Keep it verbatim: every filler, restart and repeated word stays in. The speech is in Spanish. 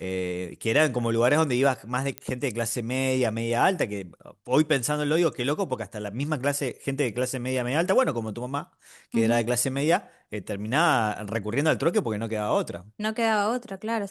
eh, que eran como lugares donde iba más de gente de clase media, media alta, que hoy pensándolo digo, qué loco, porque hasta la misma clase, gente de clase media, media alta, bueno, como tu mamá, que era de Ujú. clase media, eh, terminaba recurriendo al trueque porque no quedaba otra. No quedaba otra, claro.